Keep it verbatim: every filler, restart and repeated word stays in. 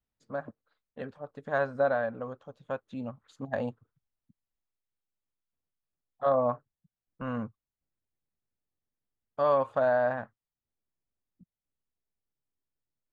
اسمها اللي بتحط فيها الزرع، اللي بتحط فيها الطينة، اسمها ايه؟ اه. امم. اه ف